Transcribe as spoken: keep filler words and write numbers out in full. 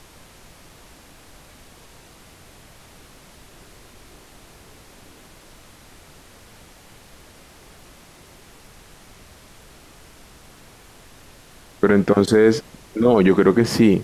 Pero entonces, no, yo creo que sí.